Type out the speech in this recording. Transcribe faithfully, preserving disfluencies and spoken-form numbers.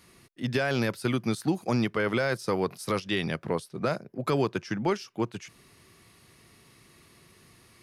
идеальный абсолютный слух, он не появляется вот с рождения просто, да? У кого-то чуть больше, у кого-то чуть